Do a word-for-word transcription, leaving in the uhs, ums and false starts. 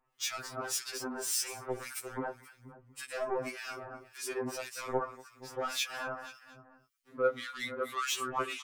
Chuck's messages in the same link format. To download the app, visit insights dot org slash app. Let me read the first ready.